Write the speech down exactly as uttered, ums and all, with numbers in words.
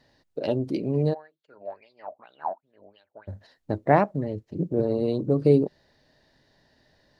Tụi em chuyển ờ, thường là nghe nhạc bản gốc, nhiều nhạc mà nhạc rap này, rồi đôi khi